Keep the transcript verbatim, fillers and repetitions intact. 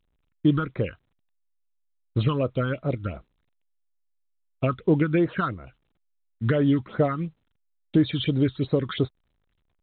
Иберке. Золотая Орда. От Угадейхана. Гаюк хан, тысяча двести сорок шесть.